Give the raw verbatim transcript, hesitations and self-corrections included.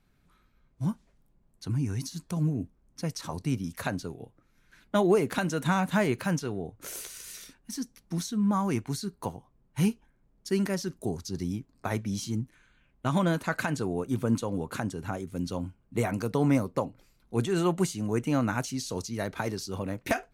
哦，怎么有一只动物在草地里看着我？那我也看着它，它也看着我。这不是猫，也不是狗，哎，这应该是果子狸、白鼻心。然后呢，它看着我一分钟，我看着它一分钟，两个都没有动。我就是说不行，我一定要拿起手机来拍的时候呢，啪，